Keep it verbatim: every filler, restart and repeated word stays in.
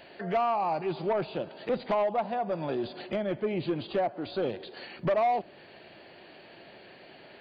God is worshipped. It's called the heavenlies in Ephesians chapter six. But all